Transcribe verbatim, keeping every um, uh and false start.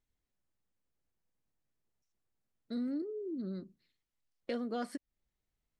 Hum, eu não gosto.